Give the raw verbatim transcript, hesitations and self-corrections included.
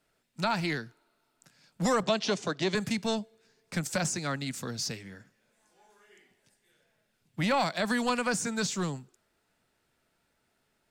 Not here. We're a bunch of forgiven people confessing our need for a Savior. We are, every one of us in this room.